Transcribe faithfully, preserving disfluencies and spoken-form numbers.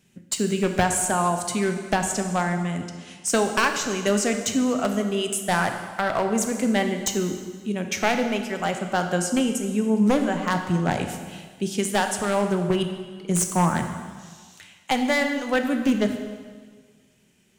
to the, your best self, to your best environment. So actually, those are two of the needs that are always recommended to, you know, try to make your life about those needs, and you will live a happy life, because that's where all the weight is gone. And then what would be the